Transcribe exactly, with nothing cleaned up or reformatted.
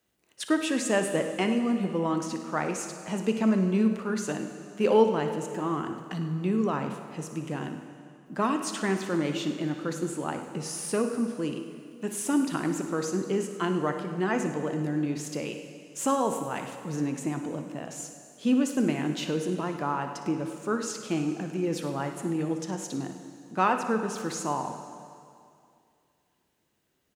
Scripture says that anyone who belongs to Christ has become a new person. The old life is gone. A new life has begun. God's transformation in a person's life is so complete that sometimes a person is unrecognizable in their new state. Saul's life was an example of this. He was the man chosen by God to be the first king of the Israelites in the Old Testament. God's purpose for Saul